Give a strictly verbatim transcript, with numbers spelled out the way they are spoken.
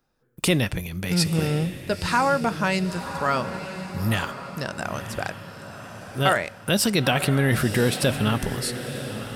kidnapping him, basically. Mm-hmm. The Power Behind the Throne. No. No, that one's bad. That, All right. That's like a documentary for George Stephanopoulos.